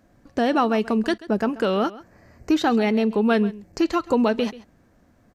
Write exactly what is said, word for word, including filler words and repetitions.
tới bao vây công kích và cấm cửa. Tiếp sau người anh em của mình, TikTok cũng bởi vì